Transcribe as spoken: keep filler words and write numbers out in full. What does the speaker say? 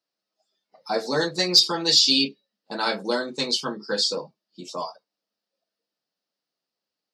I've learned things from the sheep, and I've learned things from Crystal, he thought.